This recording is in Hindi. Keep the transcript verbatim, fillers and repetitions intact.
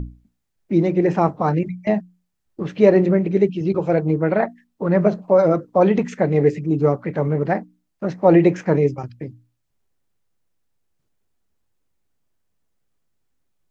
पीने के लिए साफ पानी नहीं है, उसकी अरेंजमेंट के लिए किसी को फर्क नहीं पड़ रहा है. उन्हें बस पॉलिटिक्स करनी है बेसिकली, जो आपके टर्म में बताए, बस पॉलिटिक्स करनी है इस बात पे.